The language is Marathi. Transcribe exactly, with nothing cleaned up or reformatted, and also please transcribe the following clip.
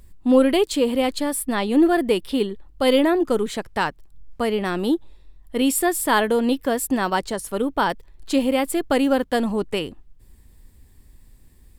मुरडे चेहऱ्याच्या स्नायूंवर देखील परिणाम करू शकतात, परिणामी, रिसस सारडोनिकस नावाच्या स्वरूपात चेहऱ्याचे परिवर्तन होते.